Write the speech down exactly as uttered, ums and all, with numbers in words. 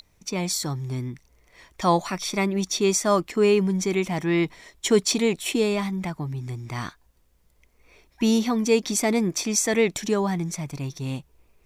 찌할 수 없는 더 확실한 위치에서 교회의 문제를 다룰 조치를 취해야 한다고 믿는다. B 형제의 기사는 질서를 두려워하는 자들에게